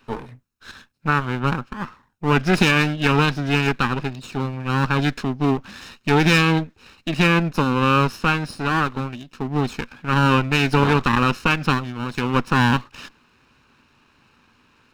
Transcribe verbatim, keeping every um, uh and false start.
对，那没办法，我之前有段时间也打得很凶，然后还去徒步，有一天一天走了三十二公里徒步去，然后那一周又打了三场羽毛球，我操！